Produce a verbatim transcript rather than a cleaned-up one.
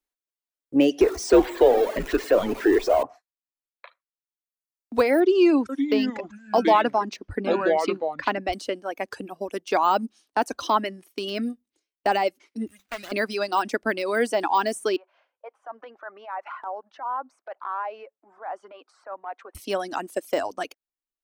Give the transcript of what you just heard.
make it so full and fulfilling for yourself. Where do you Where do think you a lot of entrepreneurs, lot you of entre- kind of mentioned, like, I couldn't hold a job. That's a common theme that I've been interviewing entrepreneurs. And honestly, it's something for me. I've held jobs, but I resonate so much with feeling unfulfilled. Like,